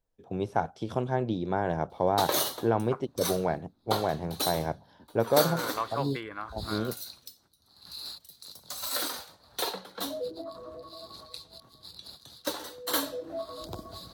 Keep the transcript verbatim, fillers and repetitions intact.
ภูมิศาสตร์ที่ค่อนข้างดีมากเลยครับเพราะว่าเราไม่ติดกับวงแหวนวงแหวนแห่งไฟครับแล้วก็เอถ้าอเราโชคมีดีเนาะตอนนี้เออ